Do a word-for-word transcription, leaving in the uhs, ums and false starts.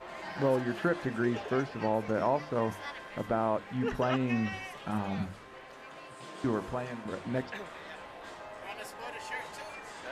well, your trip to Greece, first of all, but also about you playing, um, you were playing next